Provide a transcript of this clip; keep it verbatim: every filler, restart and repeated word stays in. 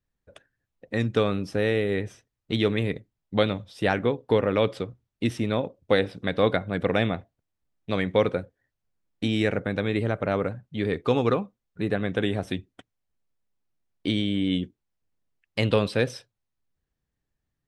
Entonces, y yo me dije, bueno, si algo, corre el Oxxo. Y si no, pues me toca, no hay problema, no me importa. Y de repente me dije la palabra. Y yo dije, ¿cómo, bro? Literalmente le dije así. Y entonces